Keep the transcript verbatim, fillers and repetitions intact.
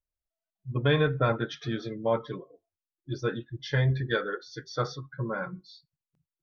The main advantage to using modulo is that you can chain together successive commands.